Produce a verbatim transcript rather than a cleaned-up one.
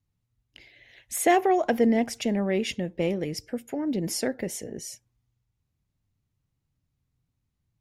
Several of the next generation of Baileys performed in circuses.